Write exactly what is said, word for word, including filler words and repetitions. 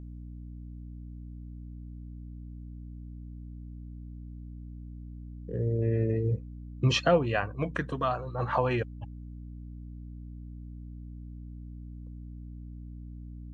إيه، مش قوي يعني، ممكن تبقى منحوية.